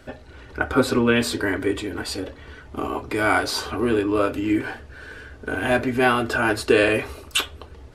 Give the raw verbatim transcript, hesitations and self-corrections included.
And I posted a little Instagram video and I said, oh guys, I really love you. Uh, happy Valentine's Day.